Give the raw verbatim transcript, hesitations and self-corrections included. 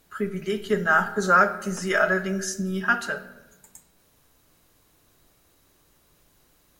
Privilegien nachgesagt, die sie allerdings nie hatte.